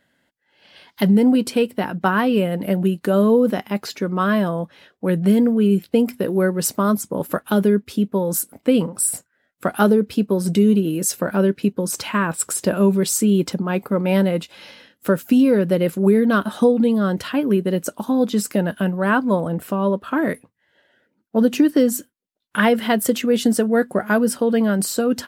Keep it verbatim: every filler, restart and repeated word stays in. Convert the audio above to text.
And then we take that buy-in and we go the extra mile where then we think that we're responsible for other people's things, for other people's duties, for other people's tasks to oversee, to micromanage, for fear that if we're not holding on tightly, that it's all just going to unravel and fall apart. Well, the truth is, I've had situations at work where I was holding on so